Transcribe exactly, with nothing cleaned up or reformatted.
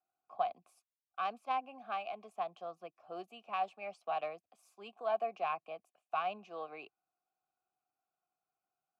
Quince. I'm snagging high-end essentials like cozy cashmere sweaters, sleek leather jackets, fine jewelry.